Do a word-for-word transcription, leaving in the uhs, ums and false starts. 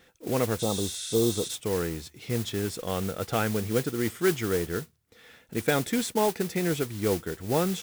One of our family's favorite stories hinges on a time when he went to the refrigerator and he found two small containers of yogurt. One